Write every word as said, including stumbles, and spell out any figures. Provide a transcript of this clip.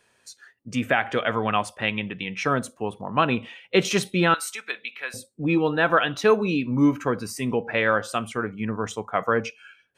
de facto everyone else paying into the insurance pools more money. It's just beyond stupid, because we will never, until we move towards a single payer or some sort of universal coverage,